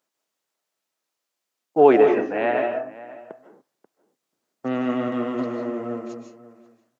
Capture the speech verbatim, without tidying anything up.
多いですよね。うーん。